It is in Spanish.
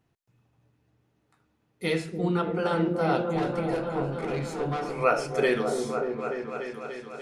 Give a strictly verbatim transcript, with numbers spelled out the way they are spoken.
Es una planta acuática con rizomas rastreros.